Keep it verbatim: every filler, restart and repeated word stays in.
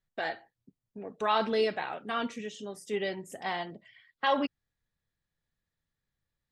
but more broadly about non-traditional students and how we